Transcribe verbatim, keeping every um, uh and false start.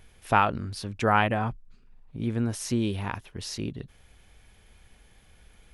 Fountains have dried up, even the sea hath receded.